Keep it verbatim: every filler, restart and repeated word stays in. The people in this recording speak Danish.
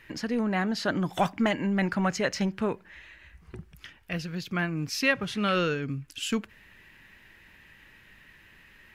Så er det jo nærmest sådan rockmanden, man kommer til at tænke på. Altså hvis man ser på sådan noget øh, sub